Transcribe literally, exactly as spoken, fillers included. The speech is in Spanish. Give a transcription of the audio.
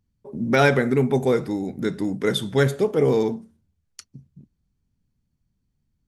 Va a depender un poco de tu, de tu presupuesto, pero